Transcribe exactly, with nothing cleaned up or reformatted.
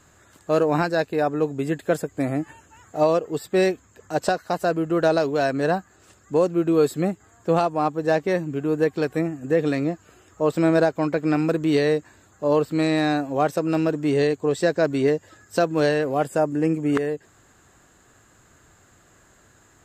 और वहाँ जाके आप लोग विजिट कर सकते हैं। और उस पर अच्छा खासा वीडियो डाला हुआ है मेरा, बहुत वीडियो है उसमें, तो आप वहाँ पे जाके वीडियो देख लेते हैं देख लेंगे। और उसमें मेरा कॉन्टैक्ट नंबर भी है और उसमें व्हाट्सअप नंबर भी है, क्रोशिया का भी है, सब है, व्हाट्सअप लिंक भी है।